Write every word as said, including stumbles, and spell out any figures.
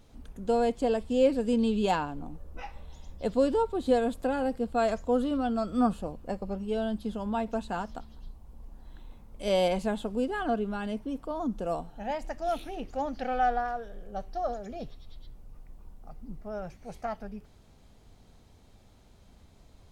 dove c'è la chiesa di Niviano. E poi dopo c'è la strada che fa così, ma non, non so, ecco, perché io non ci sono mai passata. E Sasso Guidano rimane qui contro. Resta qui, contro la, la, la torre, lì. Un po' spostato di